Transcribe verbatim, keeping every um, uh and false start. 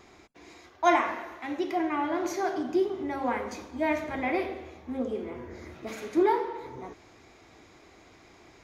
Hola, em dic Arnau Alonso i tinc nou anys i ara us parlaré d'un llibre que es titula